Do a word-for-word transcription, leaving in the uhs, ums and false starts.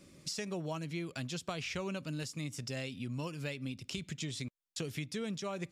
single one of you, and just by showing up and listening today, you motivate me to keep producing. So if you do enjoy the